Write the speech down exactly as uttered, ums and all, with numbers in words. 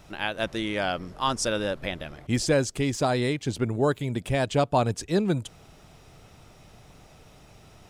at, at the um, onset of the pandemic. He says Case I H has been working to catch up on its inventory.